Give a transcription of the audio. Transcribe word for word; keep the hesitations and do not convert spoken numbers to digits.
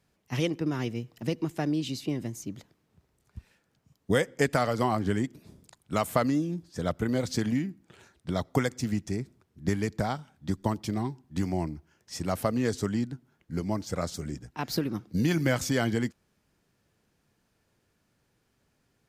Rien ne peut m'arriver. Avec ma famille, je suis invincible. Oui, et tu as raison, Angélique. La famille, c'est la première cellule de la collectivité, de l'État, du continent, du monde. Si la famille est solide, le monde sera solide. Absolument. Mille merci, Angélique.